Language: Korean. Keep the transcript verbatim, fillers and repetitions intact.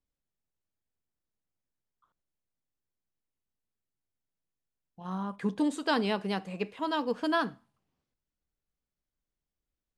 와, 교통수단이야. 그냥 되게 편하고 흔한.